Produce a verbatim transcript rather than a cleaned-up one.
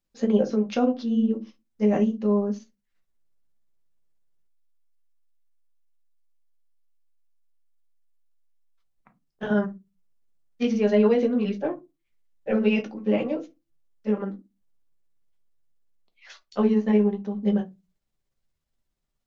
Los anillos son chunky, delgaditos. Ajá. Sí, sí, sí, o sea, yo voy haciendo mi lista, pero cuando llegue tu cumpleaños, te lo mando. Oye, está bien bonito, de más.